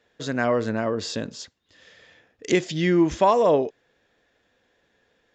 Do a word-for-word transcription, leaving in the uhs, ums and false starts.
and hours and hours since. If you follow